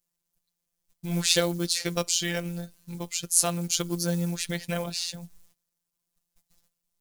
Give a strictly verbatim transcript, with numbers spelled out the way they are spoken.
Musiał być chyba przyjemny, bo przed samym przebudzeniem uśmiechnęłaś się.